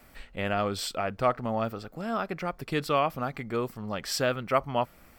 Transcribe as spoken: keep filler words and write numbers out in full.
And I was, I talked to my wife. I was like, well, I could drop the kids off, and I could go from like seven, drop them off